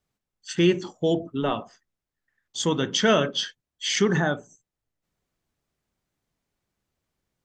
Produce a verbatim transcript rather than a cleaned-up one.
faith, hope, love. So the church should have